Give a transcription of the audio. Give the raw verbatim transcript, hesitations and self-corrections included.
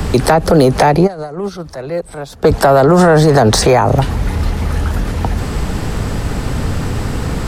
Unitat unitària de l'ús hoteler respecte de l'ús residencial.